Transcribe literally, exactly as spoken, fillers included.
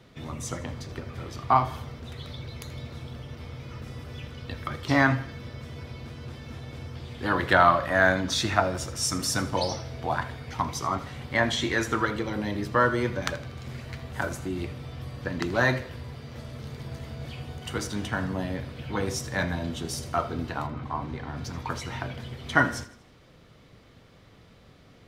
One second to get those off, if I can. There we go, and she has some simple black pumps on. And she is the regular nineties Barbie that has the bendy leg, twist and turn waist, and then just up and down on the arms, and of course the head turns.